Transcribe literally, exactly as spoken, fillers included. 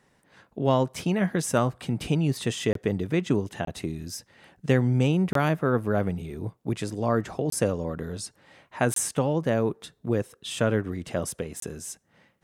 While Tina herself continues to ship individual tattoos, their main driver of revenue, which is large wholesale orders, has stalled out with shuttered retail spaces.